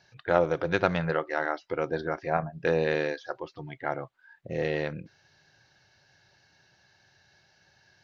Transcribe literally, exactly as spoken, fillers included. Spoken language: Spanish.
Claro, depende también de lo que hagas, pero desgraciadamente se ha puesto muy caro. Eh,